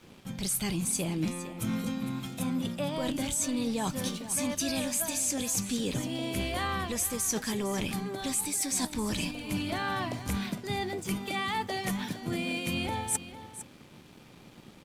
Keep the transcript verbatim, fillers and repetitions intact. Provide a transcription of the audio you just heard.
per stare insieme, guardarsi negli occhi, sentire lo stesso respiro, lo stesso calore, lo stesso sapore.